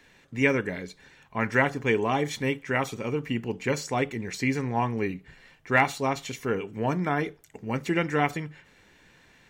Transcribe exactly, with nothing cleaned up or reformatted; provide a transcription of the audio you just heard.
The other guys. On Draft, you play live snake drafts with other people just like in your season-long league. Drafts last just for one night. Once you're done drafting,